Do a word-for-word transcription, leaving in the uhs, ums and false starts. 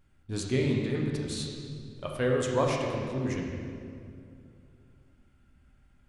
has gained impetus. Affairs rush to conclusion.